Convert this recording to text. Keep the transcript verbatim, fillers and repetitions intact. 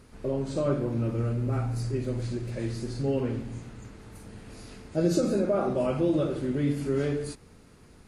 alongside one another, and that is obviously the case this morning. And there's something about the Bible that as we read through it,